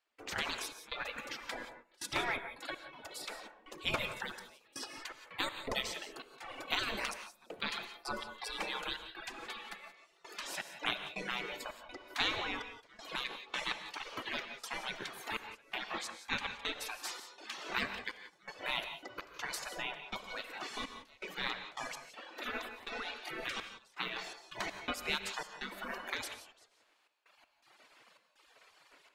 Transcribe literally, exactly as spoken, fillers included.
training, body control, steering controls, heating routines, air conditioning, and family.